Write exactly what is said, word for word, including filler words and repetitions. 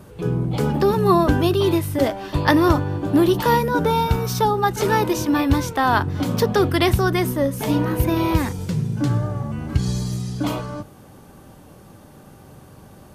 どうもメリーです。あの乗り換えの電車を間違えてしまいました。ちょっと遅れそうです。すいません。